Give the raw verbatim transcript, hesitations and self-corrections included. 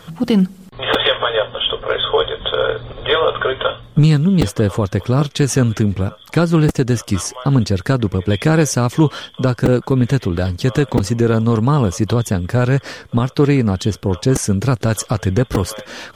Putin. Mie nu mi este foarte clar ce se întâmplă. Cazul este deschis. Am încercat după plecare să aflu dacă comitetul de anchetă consideră normală situația în care martorii în acest proces sunt tratați atât de prost.